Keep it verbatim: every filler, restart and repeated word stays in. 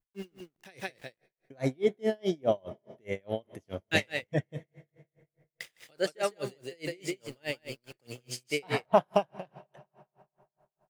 うんうん。はいはいはい。うわ、言えてないよって思ってしまっはいて。はい。私はもう絶対レジの前に確認して、